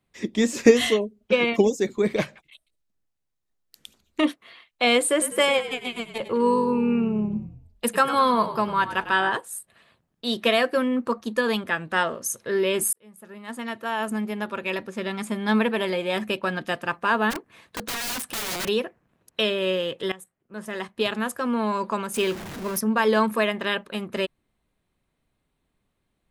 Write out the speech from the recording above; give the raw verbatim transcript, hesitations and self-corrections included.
¿Qué es eso? que ¿Cómo se juega? es este un es como como atrapadas y creo que un poquito de encantados. Les en sardinas enlatadas no entiendo por qué le pusieron ese nombre, pero la idea es que cuando te atrapaban, tú tenías que abrir eh, las o sea, las piernas como como si el, como si un balón fuera a entrar entre